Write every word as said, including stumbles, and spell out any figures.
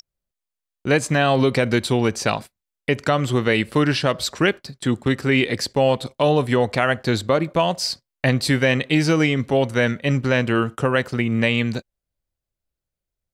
Let's now look at the tool itself. It comes with a Photoshop script to quickly export all of your character's body parts and to then easily import them in Blender correctly named.